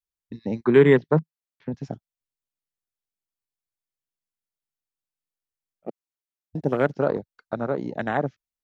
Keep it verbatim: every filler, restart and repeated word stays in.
إن انجلوريوس بس ألفين وتسعة. أنت اللي غيّرت رأيك، أنا رأيي أنا عارف